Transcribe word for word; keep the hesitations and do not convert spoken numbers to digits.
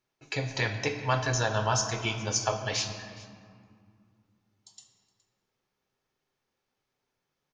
Kämpft er im Deckmantel seiner Maske gegen das Verbrechen.